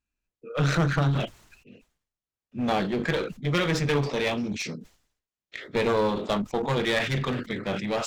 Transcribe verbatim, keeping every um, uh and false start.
No, yo creo, yo creo que sí te gustaría mucho, pero tampoco deberías ir con expectativas